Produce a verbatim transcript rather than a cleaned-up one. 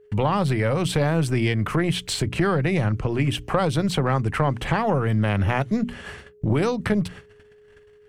Blasio says the increased security and police presence around the Trump Tower in Manhattan will continue.